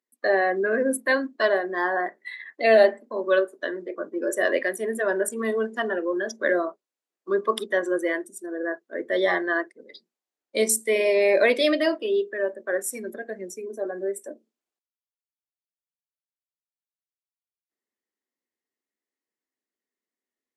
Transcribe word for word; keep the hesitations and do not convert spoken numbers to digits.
sea, no me gustan para nada. De verdad que concuerdo totalmente contigo. O sea, de canciones de banda sí me gustan algunas, pero muy poquitas las de antes, la verdad. Ahorita ya nada que ver. Este, ahorita ya me tengo que ir, pero ¿te parece si en otra ocasión seguimos hablando de esto?